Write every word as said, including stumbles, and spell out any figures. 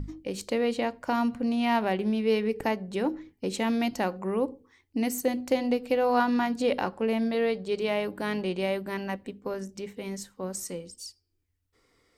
ekitebe kya kkampuni y'abalimi b'ebikajjo ekya Meta Group ne ssettendekero w'amagye akulemberwa eggye lya Uganda erya Uganda People's Defence Forces.